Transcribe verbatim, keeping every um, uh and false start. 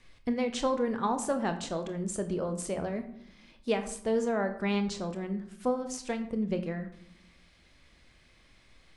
"And their children also have children," said the old sailor. "Yes, those are our grandchildren, full of strength and vigor."